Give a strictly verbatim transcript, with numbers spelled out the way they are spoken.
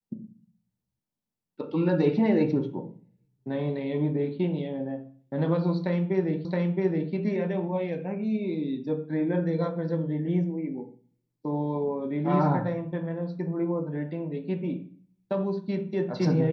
तो तुमने देखी नहीं देखी उसको? नहीं नहीं, अभी देखी नहीं है मैंने। मैंने बस उस टाइम पे देखी थी। अरे हुआ ये था कि जब ट्रेलर देखा, फिर जब रिलीज हुई वो, तो हाँ रिलीज के हाँ। टाइम पे मैंने उसकी थोड़ी बहुत रेटिंग देखी थी। तब उसकी इतनी अच्छी अच्छा नहीं तो, आई।